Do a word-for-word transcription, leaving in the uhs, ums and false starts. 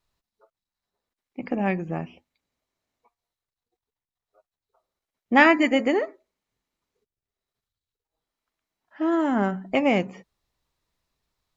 Ne kadar güzel. Nerede dedin? Ha, evet.